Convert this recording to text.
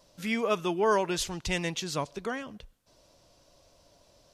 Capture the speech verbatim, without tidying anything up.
view of the world is from ten inches off the ground.